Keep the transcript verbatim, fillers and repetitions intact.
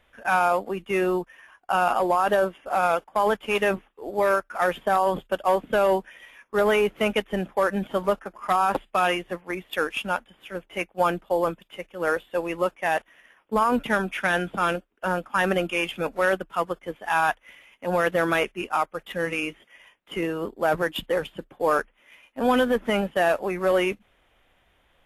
Uh, we do uh, a lot of uh, qualitative work ourselves, but also really think it's important to look across bodies of research, not to sort of take one poll in particular. So we look at long-term trends on, on climate engagement, where the public is at, and where there might be opportunities to leverage their support. And one of the things that we really